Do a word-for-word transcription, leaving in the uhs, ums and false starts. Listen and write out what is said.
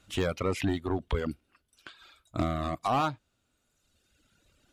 те отраслей группы А,